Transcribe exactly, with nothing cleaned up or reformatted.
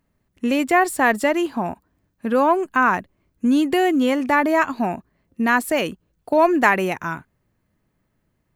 Laser ᱥᱟᱨᱡᱟᱨᱤ ᱦᱚᱸ ᱨᱚᱝ ᱟᱨ ᱧᱤᱫᱟᱹ ᱧᱮᱞ ᱫᱟᱲᱮᱭᱟᱜ ᱦᱚᱸ ᱱᱟᱥᱮᱭ ᱠᱚᱢ ᱫᱟᱲᱮᱭᱟᱜᱼᱟ ᱾